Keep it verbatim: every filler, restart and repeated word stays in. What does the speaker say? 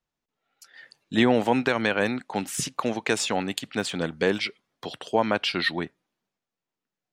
Léon Vandermeren compte six convocations en équipe nationale belge, pour trois matchs joués.